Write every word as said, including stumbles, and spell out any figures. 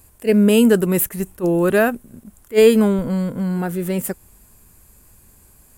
tremenda de uma escritora, tem um, um, uma vivência